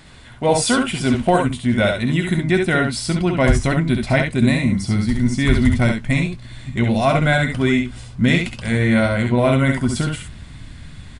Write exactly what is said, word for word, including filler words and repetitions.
Well, search is important to do that, and you can get there simply by starting to type the name. So as you can see, as we type paint, it will automatically make a, uh, it will automatically search